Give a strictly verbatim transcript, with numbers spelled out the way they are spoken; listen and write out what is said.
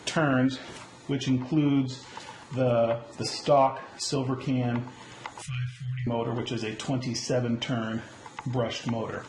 turns, which includes the, the stock Silvercan five forty motor, which is a twenty-seven turn brushed motor.